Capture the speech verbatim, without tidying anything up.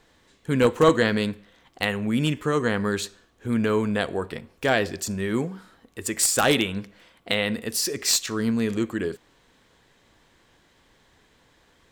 who know programming, and we need programmers who know networking. Guys, it's new, it's exciting, and it's extremely lucrative.